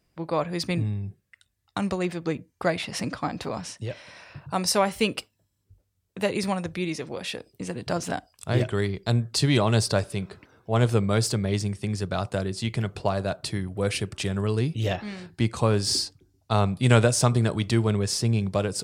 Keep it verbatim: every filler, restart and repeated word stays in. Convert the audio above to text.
well, God, who's been mm. unbelievably gracious and kind to us. Yeah. Um. So I think that is one of the beauties of worship, is that it does that. I yep. agree. And to be honest, I think one of the most amazing things about that is you can apply that to worship generally. Yeah. Mm. Because, um, you know, that's something that we do when we're singing, but it's